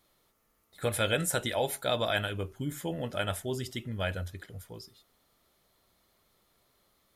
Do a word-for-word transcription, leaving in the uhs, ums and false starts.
Die Konferenz hat die Aufgabe einer Überprüfung und einer vorsichtigen Weiterentwicklung vor sich.